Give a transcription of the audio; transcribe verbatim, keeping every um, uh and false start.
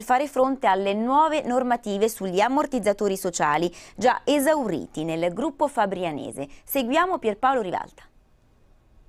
fare fronte alle nuove normative sugli ammortizzatori sociali già esauriti nel gruppo fabrianese. Seguiamo Pierpaolo Rivalta.